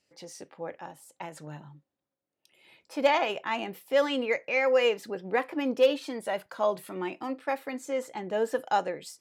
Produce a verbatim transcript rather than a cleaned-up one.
to support us as well. Today, I am filling your airwaves with recommendations I've culled from my own preferences and those of others